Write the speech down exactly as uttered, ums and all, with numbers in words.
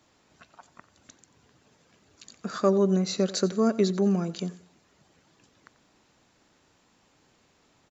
холодное сердце два из бумаги